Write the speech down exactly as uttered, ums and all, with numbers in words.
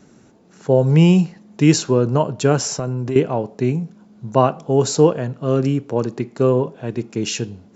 For me these were not just Sunday outing but also an early political education